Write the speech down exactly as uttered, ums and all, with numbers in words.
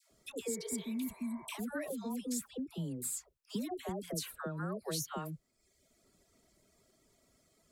is designed for your ever-evolving sleep needs. Need a bed that's firmer or softer?